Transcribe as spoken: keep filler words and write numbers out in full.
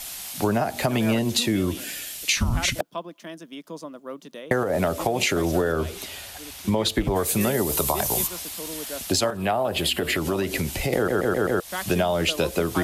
We're not coming into public transit vehicles on the road today era in our culture where most people are familiar with the Bible. Does our knowledge of Scripture really compare the knowledge that the